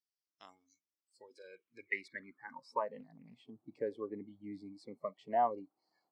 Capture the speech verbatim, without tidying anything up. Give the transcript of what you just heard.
um, for the, the base menu panel slide-in animation, because we're going to be using some functionality